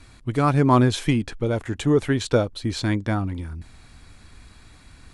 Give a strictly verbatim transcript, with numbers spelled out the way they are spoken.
We got him on his feet, but after two or three steps he sank down again.